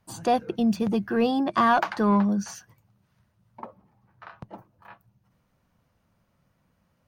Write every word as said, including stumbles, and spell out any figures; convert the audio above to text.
Step into the green outdoors.